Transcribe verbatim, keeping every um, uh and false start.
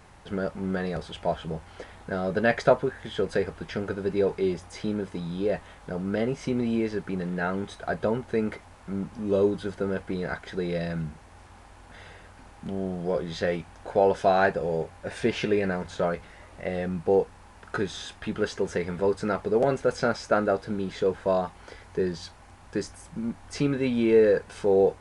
as many else as possible. Now the next topic, which will take up the chunk of the video, is Team of the Year. Now many Team of the Years have been announced. I don't think loads of them have been actually um, what would you say, qualified or officially announced, sorry, um, but because people are still taking votes on that. But the ones that stand out to me so far, there's this Team of the Year for